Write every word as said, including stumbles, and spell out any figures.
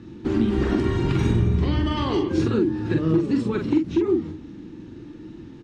I'm out! Is this what hit you?